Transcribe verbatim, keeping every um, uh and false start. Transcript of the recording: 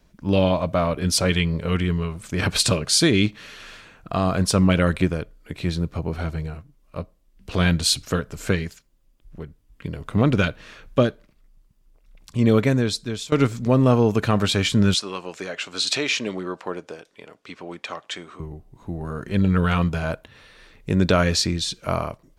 law about inciting odium of the Apostolic See. Uh, and some might argue that accusing the Pope of having a, a plan to subvert the faith would, you know, come under that. But, you know, again, there's there's sort of one level of the conversation, there's the level of the actual visitation, and we reported that, you know, people we talked to who, who were in and around that in the diocese uh,